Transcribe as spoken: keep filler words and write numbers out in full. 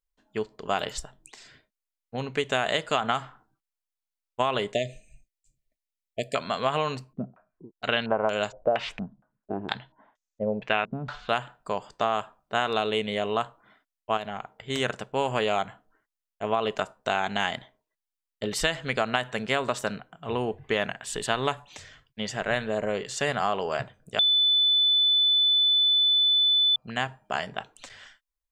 juttu välistä. Mun pitää ekana valita, vaikka mä, mä haluan nyt renderöidä tästä tähän, niin mun pitää tässä kohtaa tällä linjalla painaa hiirtä pohjaan ja valita tää näin. Eli se, mikä on näiden keltaisten loopien sisällä, niin se renderöi sen alueen ja näppäintä.